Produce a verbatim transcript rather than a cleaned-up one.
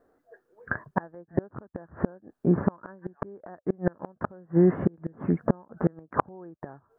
Avec d'autres personnes, ils sont invités à une entrevue chez le sultan de Micro-État.